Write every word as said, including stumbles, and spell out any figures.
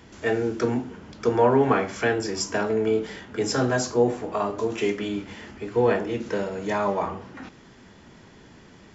And tom tomorrow my friends is telling me, Vincent, let's go for uh go J B. We go and eat the Ya Wang.